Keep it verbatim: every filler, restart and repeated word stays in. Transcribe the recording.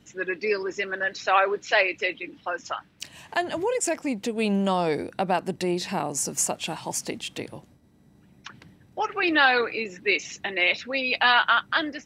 that a deal is imminent, so I would say it's edging closer. And what exactly do we know about the details of such a hostage deal? What we know is this, Annette. We uh, understand